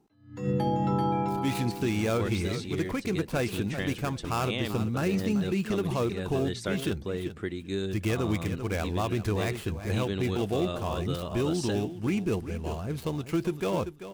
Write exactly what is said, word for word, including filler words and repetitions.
Vision C E O here with a quick invitation to become part of this amazing beacon of hope called Vision. Together we can put our love into action to help people of all kinds build or rebuild their lives on the truth of God.